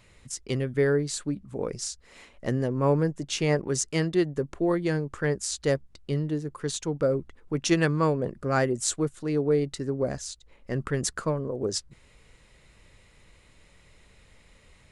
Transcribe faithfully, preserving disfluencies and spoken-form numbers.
in a very sweet voice, and the moment the chant was ended, the poor young prince stepped into the crystal boat, which in a moment glided swiftly away to the west, and Prince Conall was